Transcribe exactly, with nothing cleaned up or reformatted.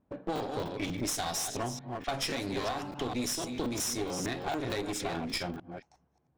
dopo il disastro, facendo atto di sottomissione al re di Francia.